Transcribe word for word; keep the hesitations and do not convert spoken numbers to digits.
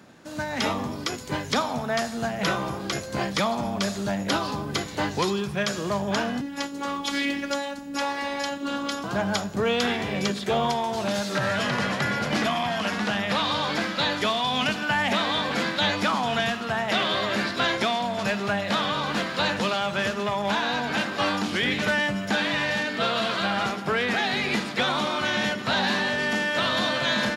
Gone at last, gone at last. Well, we've had a long time praying it's gone at last, gone at last, gone at last, gone at last, gone at last. Well, I've had a long streak of that bad love. Now I'm praying it's gone at last.